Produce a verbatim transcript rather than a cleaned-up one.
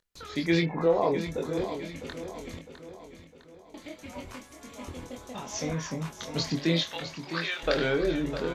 Ficas encurralado. Ah, sim, sim. Mas tu tens, mas tu tens, estás a ver?